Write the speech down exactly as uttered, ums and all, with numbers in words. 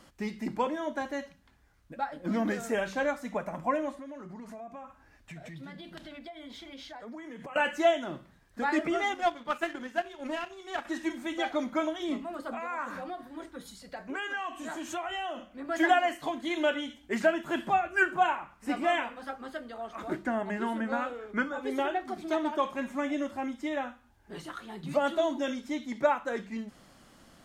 T'es, t'es pas bien dans ta tête. Bah, écoute, non mais euh... c'est la chaleur, c'est quoi? T'as un problème en ce moment? Le boulot ça va pas? Tu, bah, tu, tu m'as dit que t'aimais bien aller chez les chats. Oui mais pas la tienne. T'es bah, épinée, moi... merde, mais pas celle de mes amis. On est amis, merde. Qu'est-ce que tu me fais dire bah, comme connerie? Moi, moi ça me ah. dérange. Moi, moi je peux sucer ta bite. Mais non, tu suces rien. Mais moi, tu la me... laisses tranquille ma bite. Et je la mettrai pas nulle part. C'est bah, clair. Moi, moi, ça, moi ça me dérange pas. Ah, putain, mais non, mais ma... Putain, mais t'es en train de flinguer notre amitié là. Mais c'est rien du tout. vingt ans d'amitié qui partent avec une...